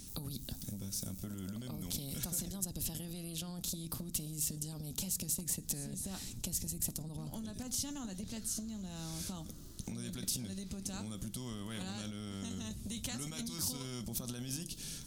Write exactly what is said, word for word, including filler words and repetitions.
Oui. Eh ben, c'est un peu le, le même okay. nom. Ok, Attends, c'est bien, ça peut faire rêver les gens qui écoutent et se dire mais qu'est-ce que c'est que cette, qu'est-ce que c'est que cet endroit. On n'a pas de chien mais on a des platines, on a enfin. On a des platines. On a des potards. On a plutôt, euh, ouais, voilà. on a le, des casques, le matos euh, pour faire de la musique.